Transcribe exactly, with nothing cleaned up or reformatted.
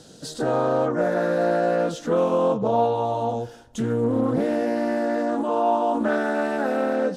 terrestrial ball, to him all magic